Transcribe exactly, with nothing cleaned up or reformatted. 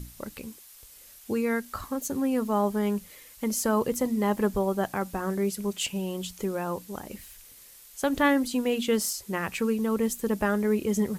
working. We are constantly evolving, and so it's inevitable that our boundaries will change throughout life. Sometimes you may just naturally notice that a boundary isn't